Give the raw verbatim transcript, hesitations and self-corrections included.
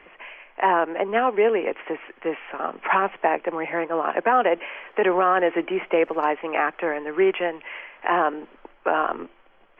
Um, and now really it's this, this um, prospect, and we're hearing a lot about it, that Iran is a destabilizing actor in the region, um, um,